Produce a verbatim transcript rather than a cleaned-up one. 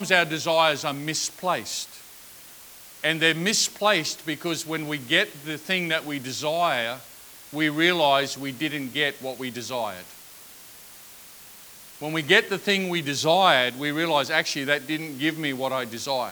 our desires are misplaced. And they're misplaced because when we get the thing that we desire, we realize we didn't get what we desired. When we get the thing we desired, we realize actually that didn't give me what I desired.